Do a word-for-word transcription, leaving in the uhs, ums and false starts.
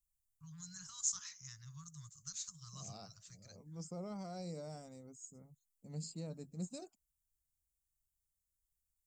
رغم ان هو صح يعني، برضه ما تقدرش تغلطه آه، على فكرة. بصراحة أيوة يعني، بس نمشيها ضدي بس ده.